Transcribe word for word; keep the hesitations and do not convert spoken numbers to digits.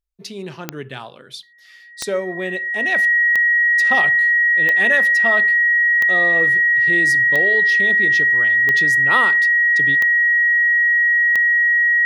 seventeen hundred dollars. So when N F Tuck, an N F Tuck of his bowl championship ring, which is not to be